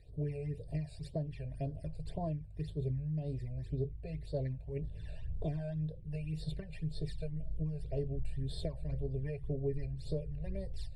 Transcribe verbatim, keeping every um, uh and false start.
with air suspension, and at the time this was amazing. This was a big selling point, and the suspension system was able to self-level the vehicle within certain limits.